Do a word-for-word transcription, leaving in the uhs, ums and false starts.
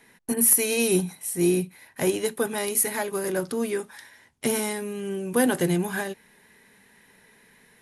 Sí, sí. Ahí después me dices algo de lo tuyo. Em, bueno, tenemos